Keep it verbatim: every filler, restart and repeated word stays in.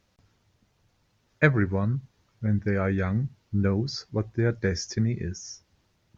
Everyone, when they are young, knows what their destiny is.